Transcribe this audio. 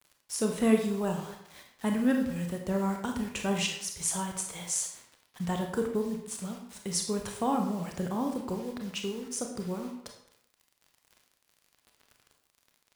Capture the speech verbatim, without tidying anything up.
So fare you well, and remember that there are other treasures besides this, and that a good woman's love is worth far more than all the gold and jewels of the world.